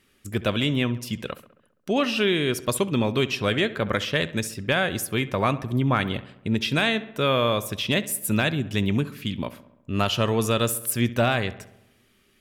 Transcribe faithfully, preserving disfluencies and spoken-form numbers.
изготовлением титров. Позже способный молодой человек обращает на себя и свои таланты внимание и начинает э, сочинять сценарии для немых фильмов. Наша роза расцветает.